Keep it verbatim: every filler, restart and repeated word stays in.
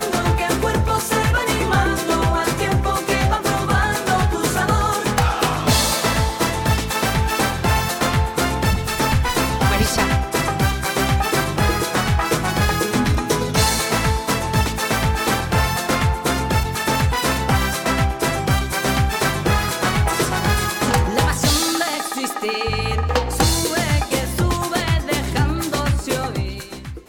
Que el cuerpo se va animando al tiempo que va probando tu sabor. Marisa. La pasión de existir.